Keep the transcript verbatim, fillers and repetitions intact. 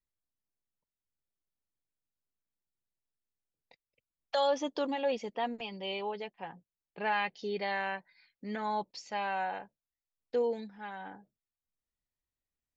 Todo ese tour me lo hice también de Boyacá. Ráquira, Nopsa, Tunja.